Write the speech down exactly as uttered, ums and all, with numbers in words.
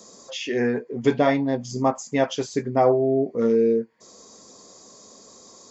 wydajne wzmacniacze sygnału